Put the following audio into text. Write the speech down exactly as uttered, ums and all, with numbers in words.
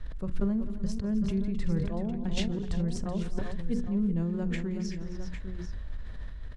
Fulfilling a stern duty to her doll, as she would to herself, it knew no luxuries.